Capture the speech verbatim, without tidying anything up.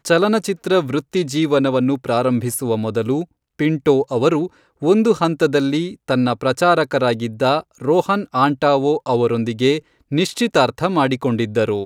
ಚಲನಚಿತ್ರ ವೃತ್ತಿಜೀವನವನ್ನು ಪ್ರಾರಂಭಿಸುವ ಮೊದಲು, ಪಿಂಟೋ ಅವರು ಒಂದು ಹಂತದಲ್ಲಿ ತನ್ನ ಪ್ರಚಾರಕರಾಗಿದ್ದ ರೋಹನ್ ಆಂಟಾವೊ ಅವರೊಂದಿಗೆ ನಿಶ್ಚಿತಾರ್ಥ ಮಾಡಿಕೊಂಡಿದ್ದರು.